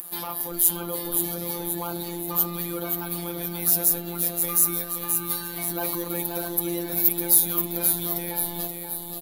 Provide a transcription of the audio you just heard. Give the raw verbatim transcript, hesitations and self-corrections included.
Bajo el suelo por un igual, superior a nueve meses según la especie. La correcta identificación permite